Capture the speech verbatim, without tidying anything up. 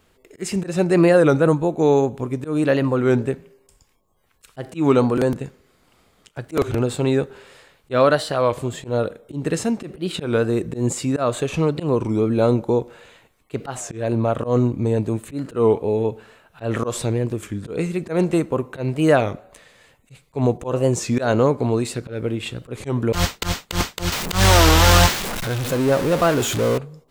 Es interesante, me voy a adelantar un poco porque tengo que ir al envolvente. Activo el envolvente. Activo el generador de sonido. Y ahora ya va a funcionar. Interesante perilla la de densidad. O sea, yo no tengo ruido blanco que pase al marrón mediante un filtro o al rosa mediante un filtro. Es directamente por cantidad. Es como por densidad, ¿no? Como dice acá la perilla. Por ejemplo. Ahora estaría... Voy a apagar el oscilador.